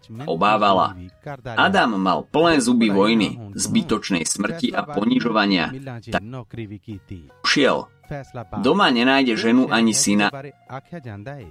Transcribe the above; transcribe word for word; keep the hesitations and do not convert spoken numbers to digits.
obávala. Adam mal plné zuby vojny, zbytočnej smrti a ponižovania. Tak ušiel. Doma nenájde ženu ani syna.